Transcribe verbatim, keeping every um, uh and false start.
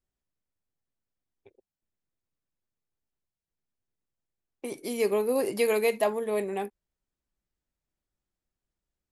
Y, y yo creo que, yo creo que estamos luego en una...